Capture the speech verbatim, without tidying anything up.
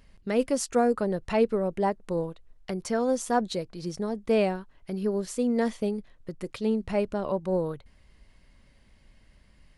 Make a stroke on a paper or blackboard, and tell the subject it is not there, and he will see nothing but the clean paper or board.